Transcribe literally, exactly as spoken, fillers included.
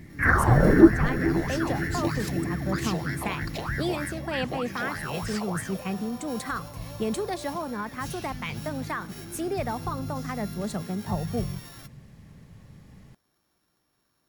小很多家人背着到处参加歌唱比赛。因缘机会被发掘进入西餐厅驻唱。演出的时候呢，他坐在板凳上，激烈的晃动他的左手跟头部。